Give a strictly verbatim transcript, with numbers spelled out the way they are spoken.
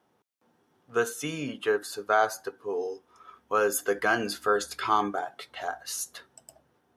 The Siege of Sevastopol was the gun's first combat test.